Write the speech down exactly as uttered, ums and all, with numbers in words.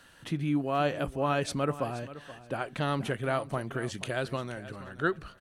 T T Y F Y Smuttify dot com. Check it out. Find Crazy Casbah on there and join our group.